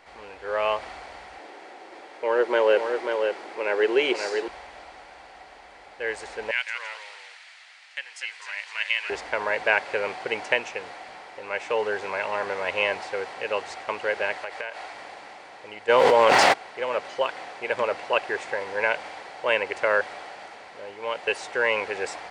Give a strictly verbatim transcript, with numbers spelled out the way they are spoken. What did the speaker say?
I'm going to draw corner of my lip, corner of my lip. When I release, when I release there's just a natural tendency for my, my hand to just come right back because I'm putting tension in my shoulders and my arm and my hand, so it, it'll just comes right back like that. And you don't want you don't want to pluck you don't want to pluck your string. You're not playing a guitar. Uh, you want this string to just